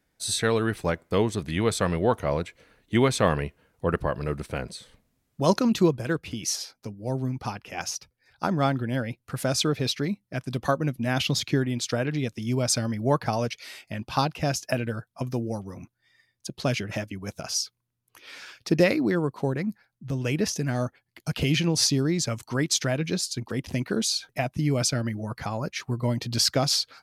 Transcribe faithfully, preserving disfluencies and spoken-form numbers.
necessarily reflect those of the U S Army War College, U S Army, or Department of Defense. Welcome to A Better Peace, the War Room Podcast. I'm Ron Graneri, Professor of History at the Department of National Security and Strategy at the U S Army War College and podcast editor of The War Room. It's a pleasure to have you with us. Today, we are recording the latest in our occasional series of great strategists and great thinkers at the U S Army War College. We're going to discuss